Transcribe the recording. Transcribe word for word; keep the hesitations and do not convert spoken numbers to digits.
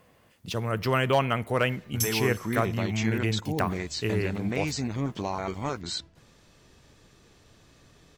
diciamo una giovane donna ancora in, in cerca di un'identità. E